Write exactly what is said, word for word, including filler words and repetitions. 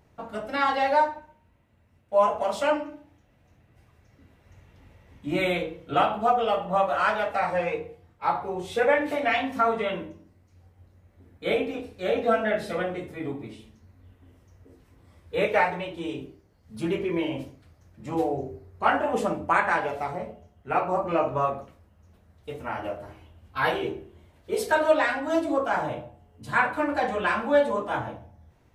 कितना आ जाएगा पर पर्सन, ये लगभग लगभग आ जाता है आपको seventy nine thousand eight hundred seventy three rupees. एक आदमी की जीडीपी में जो कंट्रीब्यूशन पार्ट आ जाता है लगभग लगभग इतना आ जाता है। आइए इसका जो लैंग्वेज होता है, झारखंड का जो लैंग्वेज होता है